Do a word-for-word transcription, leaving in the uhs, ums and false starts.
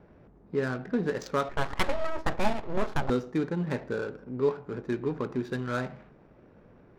Yeah, because it's extra class. I think nowadays most of the students have the go have to go for tuition, right?